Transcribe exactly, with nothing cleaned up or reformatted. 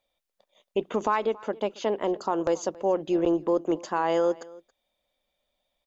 It provided protection and convoy support during both Mikhail Kh.